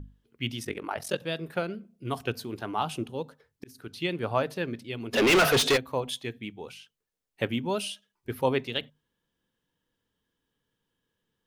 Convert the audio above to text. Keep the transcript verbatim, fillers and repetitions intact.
Wie diese gemeistert werden können, noch dazu unter Margendruck, diskutieren wir heute mit Ihrem Unternehmerversteher-Coach Dirk Wiebusch. Herr Wiebusch, bevor wir direkt